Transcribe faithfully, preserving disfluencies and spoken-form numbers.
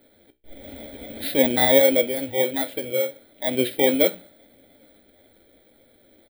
So now I'll again hold my finger on this folder